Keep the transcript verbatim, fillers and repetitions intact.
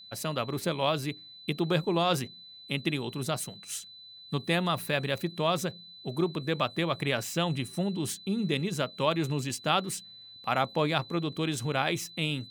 ação da brucelose e tuberculose, entre outros assuntos. No tema febre aftosa, o grupo debateu a criação de fundos indenizatórios nos estados para apoiar produtores rurais em